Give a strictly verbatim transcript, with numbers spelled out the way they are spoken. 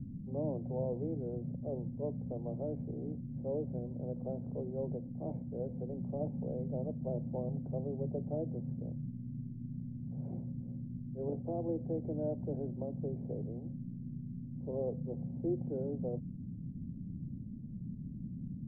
known to all readers of books on Maharishi, shows him in a classical yogic posture, sitting cross-legged on a platform covered with a tiger skin. It was probably taken after his monthly shaving, for the features are